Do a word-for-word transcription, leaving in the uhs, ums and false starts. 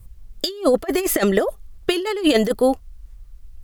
ఈ ఉపదేశంలో పిల్లలు ఎందుకు?